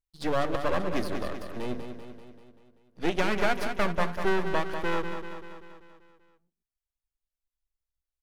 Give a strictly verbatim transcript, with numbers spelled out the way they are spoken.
civarında falan mı geziyorlardı? Neydi? Ve yani gerçekten baktım, baktım.